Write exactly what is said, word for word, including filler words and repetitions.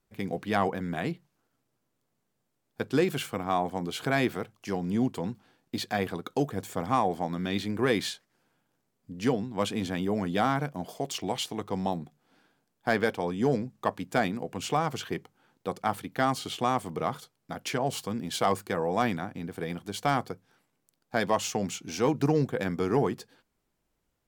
op jou en mij? Het levensverhaal van de schrijver, John Newton, is eigenlijk ook het verhaal van Amazing Grace. John was in zijn jonge jaren een godslastelijke man. Hij werd al jong kapitein op een slavenschip dat Afrikaanse slaven bracht naar Charleston in South Carolina in de Verenigde Staten. Hij was soms zo dronken en berooid